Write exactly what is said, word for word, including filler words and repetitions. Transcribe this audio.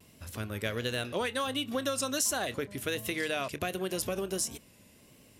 I finally got rid of them. Oh, wait, no, I need windows on this side. Quick, before they figure it out. Okay, by the windows, by the windows. Yeah.